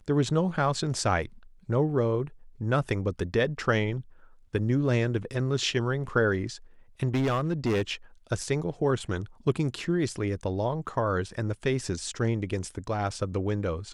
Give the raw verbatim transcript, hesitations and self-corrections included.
There was no house in sight, no road, nothing but the dead train, the new land of endless shimmering prairies, and beyond the ditch a single horseman looking curiously at the long cars and the faces strained against the glass of the windows.